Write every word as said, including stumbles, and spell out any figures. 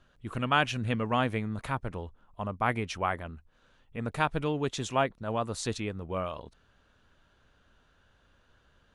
You can imagine him arriving in the capital on a baggage wagon, in the capital which is like no other city in the world.